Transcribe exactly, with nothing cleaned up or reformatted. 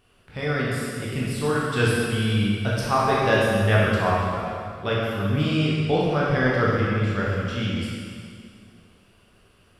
Parents, it can sort of just be a topic that's never talked about. Like for me, both of my parents are Vietnamese refugees,